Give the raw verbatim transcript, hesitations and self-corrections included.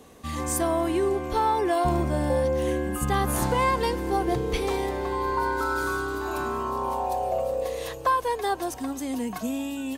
So you pull over and start scrambling for a pin, but then the bus comes in again.